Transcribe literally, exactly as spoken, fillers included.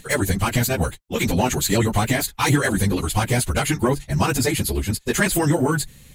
Everything Podcast Network. Looking to launch or scale your podcast? I Hear Everything delivers podcast production, growth, and monetization solutions that transform your words